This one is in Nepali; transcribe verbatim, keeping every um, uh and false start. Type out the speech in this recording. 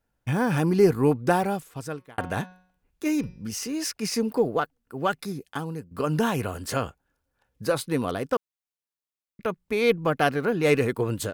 यहाँ हामीले रोप्दा र फसल काट्दा केही विशेष किसिमको वाकवाकी आउने गन्ध आइरहन्छ जसले मलाई त पेट बटारेर ल्याइरहेको हुन्छ।